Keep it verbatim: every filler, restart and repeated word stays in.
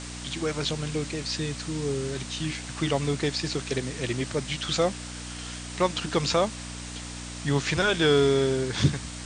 Il dit ouais vas-y emmène-le au K F C et tout, euh, elle kiffe. Du coup il l'emmène au K F C sauf qu'elle aimait, elle aimait pas du tout ça. Plein de trucs comme ça. Et au final, euh...